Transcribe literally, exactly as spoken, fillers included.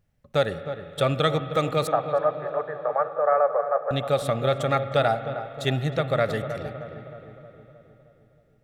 ଉତ୍ତରେ ଚନ୍ଦ୍ରଗୁପ୍ତଙ୍କ ଶାସନ ତିନୋଟି ସମାନ୍ତରାଳ ପ୍ରଶାସନିକ ସଂରଚନା ଦ୍ୱାରା ଚିହ୍ନିତ କରାଯାଇଥିଲା।